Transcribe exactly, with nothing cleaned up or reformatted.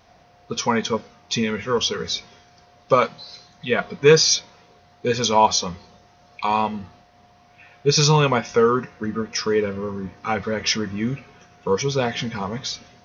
the twenty twelve Teen Mutant Hero series. But yeah, but this this is awesome. Um, this is only my third Rebirth trade I've ever I've actually reviewed. First was Action Comics,